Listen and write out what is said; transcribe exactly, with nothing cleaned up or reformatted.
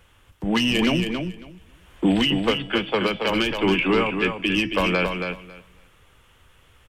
Oui et non. Oui, et non. oui parce que ça va permettre aux joueurs d'être payés par la...